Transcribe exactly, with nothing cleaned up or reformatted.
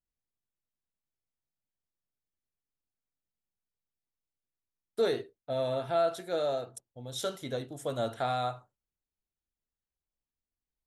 对，呃，它这个我们身体的一部分呢，它